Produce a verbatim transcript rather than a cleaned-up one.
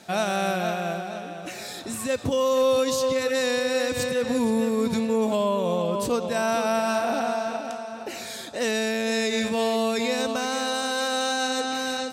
ز پشت گرفته بود موها تو در ای وای من